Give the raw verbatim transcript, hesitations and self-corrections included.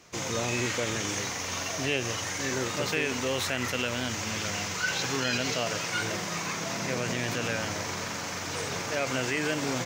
जी जी बस ये दो सेंट चले हुए स्टूडेंट सारे के बाद जिमें चले हुए अपने रीजन